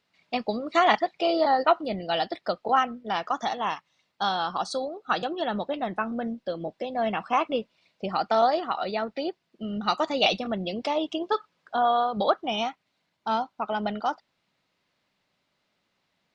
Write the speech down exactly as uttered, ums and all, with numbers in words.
Em cũng khá là thích cái, ơ, góc nhìn, gọi là, tích cực của anh, là có thể là, ờ, họ xuống, họ giống như là một cái nền văn minh từ một cái nơi nào khác đi, thì họ tới họ giao tiếp, ừm, họ có thể dạy cho mình những cái kiến thức, ờ, bổ ích nè, ờ, hoặc là mình có